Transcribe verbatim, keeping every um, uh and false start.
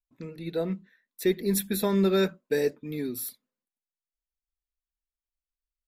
Liedern zählt insbesondere "Bad News".